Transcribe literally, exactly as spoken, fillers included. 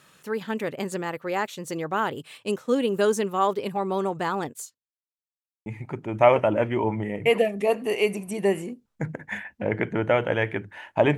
three hundred enzymatic reactions in your body, including those involved in hormonal balance. كنت متعود على أبي وأمي يعني. ايه ده بجد؟ ايه دي جديدة دي؟ كنت متعود عليها كده. هل